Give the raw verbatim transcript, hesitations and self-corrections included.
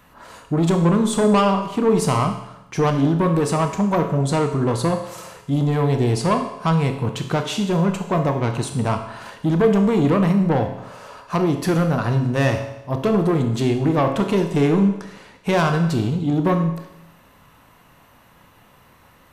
우리 정부는 소마 히로이사 주한 일본 대사관 총괄 공사를 불러서 이 내용에 대해서 항의했고 즉각 시정을 촉구한다고 밝혔습니다. 일본 정부의 이런 행보 하루 이틀은 아닌데 어떤 의도인지 우리가 어떻게 대응해야 하는지 일본